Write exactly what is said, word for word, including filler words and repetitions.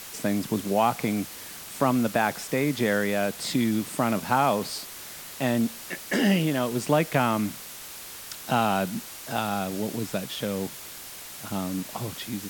things was walking from the backstage area to front of house, and you know, it was like um uh uh what was that show? Um, oh, Jesus,